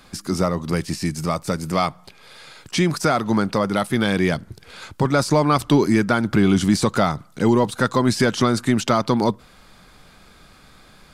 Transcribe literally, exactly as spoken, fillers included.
za rok dvetisícdvadsaťdva. Čím chce argumentovať rafinéria? Podľa Slovnaftu je daň príliš vysoká. Európska komisia členským štátom od